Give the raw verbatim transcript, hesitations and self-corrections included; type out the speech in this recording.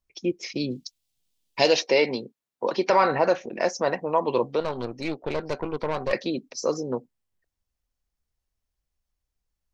اكيد في هدف تاني. واكيد طبعا الهدف الاسمى ان احنا نعبد ربنا ونرضيه والكلام ده كله، طبعا ده اكيد، بس قصدي انه